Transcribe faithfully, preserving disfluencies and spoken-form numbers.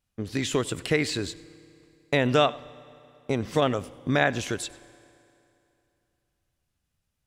These sorts of cases end up in front of magistrates.